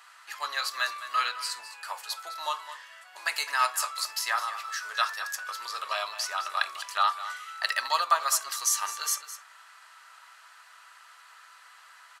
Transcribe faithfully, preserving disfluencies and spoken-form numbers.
Ich habe ja neu dazu gekauftes Pokémon und mein Gegner hat Zapdos und Psyana, habe ich mir schon gedacht, ja, Zapdos muss er dabei haben, Psyana war eigentlich klar. Er hat Emboar dabei, was interessant ist.